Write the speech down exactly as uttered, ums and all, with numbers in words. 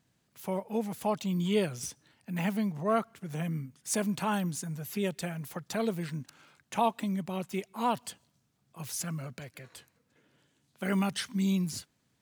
for over fourteen years, and having worked with him seven times in the theater and for television, talking about the art of Samuel Beckett very much means